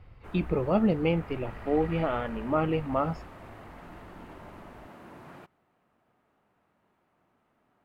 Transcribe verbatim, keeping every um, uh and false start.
y probablemente la fobia a animales más